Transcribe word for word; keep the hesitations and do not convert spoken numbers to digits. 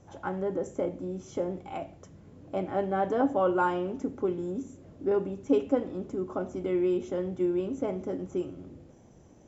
under the Sedition Act and another for lying to police will be taken into consideration during sentencing